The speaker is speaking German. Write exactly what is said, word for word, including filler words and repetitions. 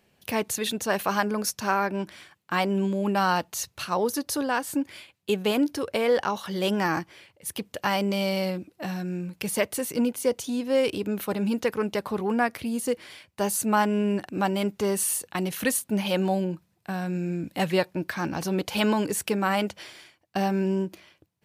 zwischen zwei Verhandlungstagen einen Monat Pause zu lassen, eventuell auch länger. Es gibt eine ähm, Gesetzesinitiative eben vor dem Hintergrund der Corona-Krise, dass man, man nennt es eine Fristenhemmung ähm, erwirken kann. Also mit Hemmung ist gemeint, ähm,